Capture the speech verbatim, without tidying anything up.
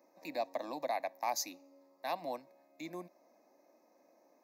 tidak perlu beradaptasi. Namun, di dunia